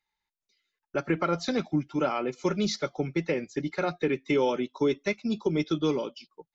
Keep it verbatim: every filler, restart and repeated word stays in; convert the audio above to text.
La preparazione culturale fornisca competenze di carattere teorico e tecnico-metodologico.